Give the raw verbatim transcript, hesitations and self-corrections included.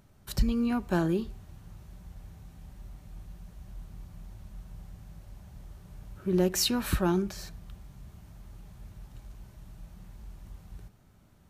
Softening your belly. Relax your front.